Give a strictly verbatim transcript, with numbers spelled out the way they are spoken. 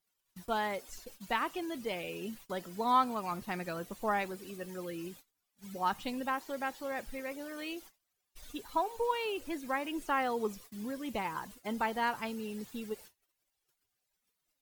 But back in the day, like long, long, long time ago, like before I was even really watching The Bachelor, Bachelorette pretty regularly, he, Homeboy, his writing style was really bad. And by that, I mean he would...